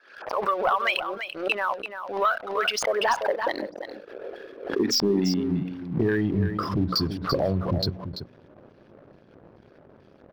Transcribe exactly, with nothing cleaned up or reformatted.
It's overwhelming. You know, you know, what would you say to that person? It's a very inclusive, all-inclusive